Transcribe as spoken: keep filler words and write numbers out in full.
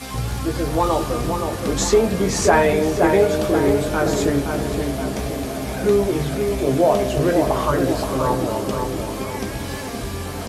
This is one of them, one of them, which seem to be saying, giving us clues as to, as to who is or what is really behind this phenomenon.